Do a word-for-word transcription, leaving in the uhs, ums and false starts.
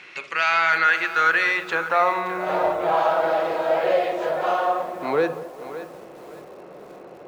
प्राणहितरे च तं मृत्